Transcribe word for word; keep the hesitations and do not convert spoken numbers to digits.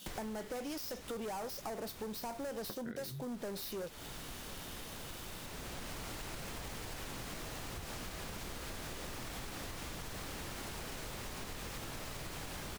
En matèries sectorials, el responsable d'assumptes contenciosos.